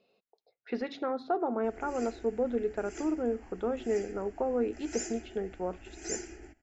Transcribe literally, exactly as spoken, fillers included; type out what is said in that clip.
Фізична особа має право на свободу літературної, художньої, наукової і технічної творчості.